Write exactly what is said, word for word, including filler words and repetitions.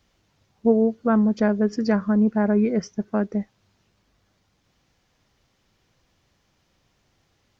حقوق و مجوز جهانی برای استفاده